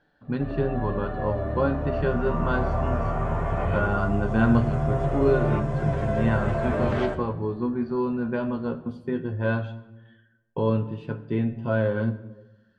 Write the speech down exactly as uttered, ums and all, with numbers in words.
München wurde als auch freundlicher sind meistens, äh, 'ne wärmere Kultur, sind so 'n bisschen näher an Südeuropa, wo sowieso 'ne wärmere Atmosphäre herrscht und ich habe den Teil